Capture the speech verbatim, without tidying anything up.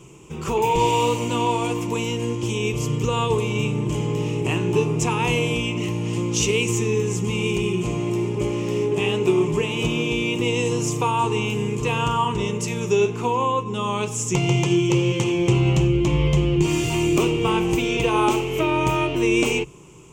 Cold north wind keeps blowing, and the tide chases me, and the rain is falling down into the cold North Sea.